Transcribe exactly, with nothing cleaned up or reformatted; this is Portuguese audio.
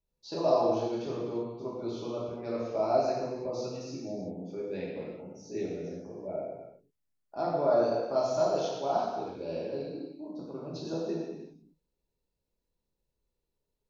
Sei lá, o gigante europeu tropeçou na primeira fase e acabou passando em segundo. Não foi bem, pode acontecer, mas é improvável. Agora, passar das quartas, velho, aí, puta, provavelmente você já tem.